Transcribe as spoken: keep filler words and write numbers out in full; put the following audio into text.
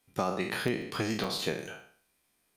par décret présidentiel.